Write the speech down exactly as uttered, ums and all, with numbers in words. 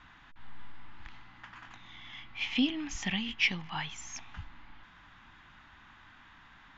фильм с рэйчел вайс